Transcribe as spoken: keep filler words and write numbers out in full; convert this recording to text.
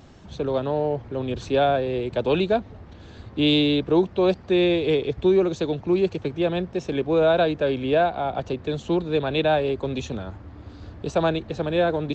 se lo ganó la Universidad eh, Católica, y producto de este eh, estudio lo que se concluye es que efectivamente se le puede dar habitabilidad a, a Chaitén Sur de manera eh, condicionada. Esa, mani esa manera condicionada